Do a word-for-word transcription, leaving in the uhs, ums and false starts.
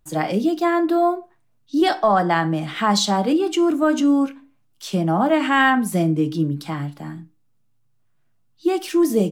مزرعه گندم یه عالم حشره جور و جور کنار هم زندگی می کردن. یک روز